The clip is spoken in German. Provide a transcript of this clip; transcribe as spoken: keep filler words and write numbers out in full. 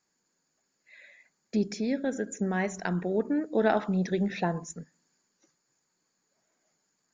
Die Tiere sitzen meist am Boden oder auf niedrigen Pflanzen.